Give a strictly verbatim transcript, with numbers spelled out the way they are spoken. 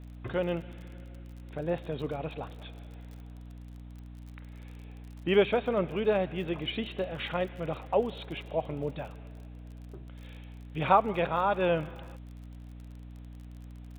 können, verlässt er sogar das Land. Liebe Schwestern und Brüder, diese Geschichte erscheint mir doch ausgesprochen modern. Wir haben gerade